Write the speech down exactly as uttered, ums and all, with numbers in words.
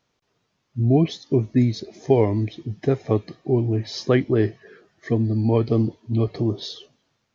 Most of these forms differed only slightly from the modern nautilus.